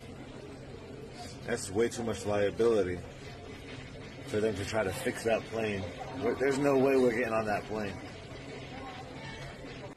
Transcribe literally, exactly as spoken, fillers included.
That's way too much liability for them to try to fix that plane. There's no way we're getting on that plane.